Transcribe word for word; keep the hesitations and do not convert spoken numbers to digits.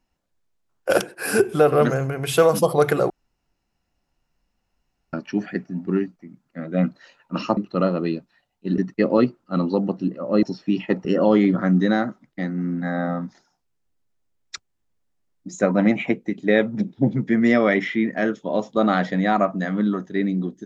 لا بس الرمي مش شبه صاحبك الاول. هتشوف حته بروجكت جمدان. انا حاطط بطريقه غبيه الاي اي، انا مظبط الاي اي فيه حته اي اي عندنا كان آه، مستخدمين حته لاب ب مية وعشرين الف اصلا عشان يعرف نعمل له تريننج